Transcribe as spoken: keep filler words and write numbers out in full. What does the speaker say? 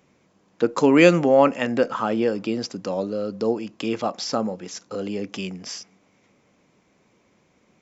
The Korean won ended higher against the dollar though it gave up some of its earlier gains